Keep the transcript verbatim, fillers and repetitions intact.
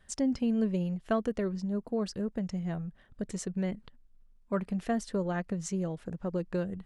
Constantine Levine felt that there was no course open to him but to submit, or to confess to a lack of zeal for the public good.